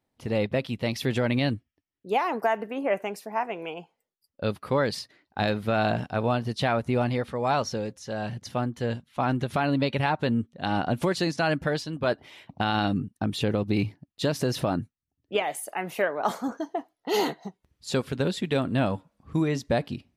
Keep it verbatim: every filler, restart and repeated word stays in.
today. Becky, thanks for joining in. Yeah, I'm glad to be here. Thanks for having me. Of course. I've uh, I wanted to chat with you on here for a while, so it's uh, it's fun to fun to finally make it happen. Uh, unfortunately, it's not in person, but um, I'm sure it'll be just as fun. Yes, I'm sure it will. So for those who don't know, who is Becky?